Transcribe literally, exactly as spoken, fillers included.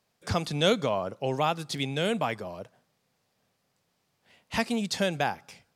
come to know God, or rather to be known by God, how can you turn back